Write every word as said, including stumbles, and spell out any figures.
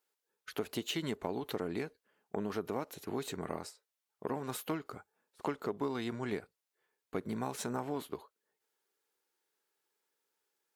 что в течение полутора лет он уже двадцать восемь раз, ровно столько, сколько было ему лет, поднимался на воздух